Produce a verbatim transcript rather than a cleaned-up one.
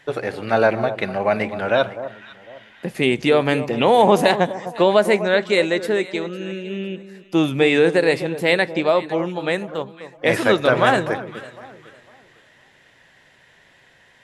Es una alarma que no van a ignorar. Definitivamente no, o sea, ¿cómo vas a ignorar que el hecho de que un tus medidores de reacción se hayan activado por un momento? Eso no es normal.